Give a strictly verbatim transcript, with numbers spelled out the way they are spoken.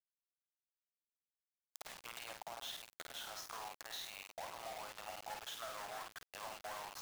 এটি এখন শিক্ষার স্বাস্থ্য উদ্দেশ্যে অনুমোদিত এবং গবেষণা রোবট এবং বড়